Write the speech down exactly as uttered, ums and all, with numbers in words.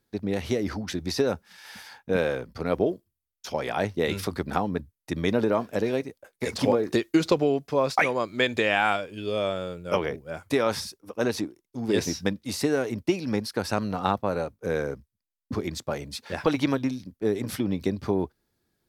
lidt mere her i huset. Vi sidder øh, på Nørrebro, tror jeg. Jeg er ikke mm. fra København, men det minder lidt om. Er det ikke rigtigt? Jeg, jeg tror, det er Østerbro postnummer, men det er ydre Nørrebro. Okay. Ja. Det er også relativt uvæsentligt. Yes. Men I sidder en del mennesker sammen og arbejder øh, på Inspire Energy. Ja. Prøv lige at give mig en lille øh, indflyvning igen på